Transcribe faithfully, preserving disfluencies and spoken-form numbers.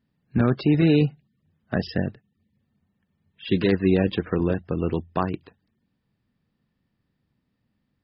"No T V," I said. She gave the edge of her lip a little bite.